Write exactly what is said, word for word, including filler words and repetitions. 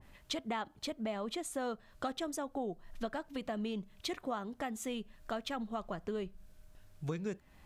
Chất đạm, chất béo, chất xơ có trong rau củ và các vitamin, chất khoáng, canxi có trong hoa quả tươi. Với người